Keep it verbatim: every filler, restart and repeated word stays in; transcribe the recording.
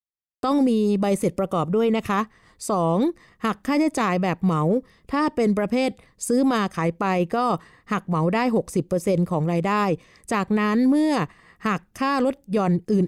ต้องมีใบเสร็จประกอบด้วยนะคะสองหักค่าใช้จ่ายแบบเหมาถ้าเป็นประเภทซื้อมาขายไปก็หักเหมาได้ หกสิบเปอร์เซ็นต์ ของรายได้จากนั้นเมื่อหักค่าลดหย่อน